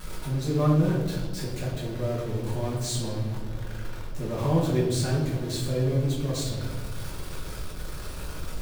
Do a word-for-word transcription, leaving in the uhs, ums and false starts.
And as if unnerved, said Captain Bradwell with a quiet smile, though the heart of him sank at this failure of his bluster.